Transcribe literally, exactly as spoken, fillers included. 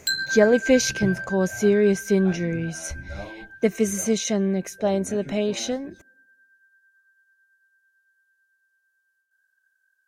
Jellyfish can cause serious injuries, the physician explained to the patient.